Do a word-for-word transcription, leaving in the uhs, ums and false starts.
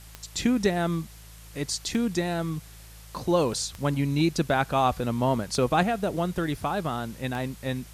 It's too damn, it's too damn close when you need to back off in a moment. So if I have that one thirty-five on and I and